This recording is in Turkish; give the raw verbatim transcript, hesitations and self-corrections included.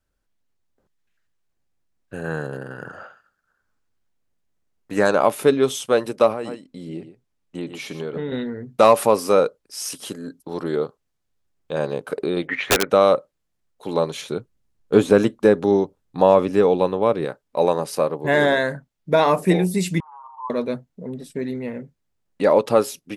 He. Yani Aphelios bence daha iyi diye düşünüyorum. Hmm. Daha fazla skill vuruyor. Yani ka- e, güçleri daha kullanışlı. Özellikle bu mavili olanı var ya, alan hasarı He. vuruyor. Ben O Aphelios'u hiç bilmiyorum bu arada. Onu da söyleyeyim yani. ya o tarz bir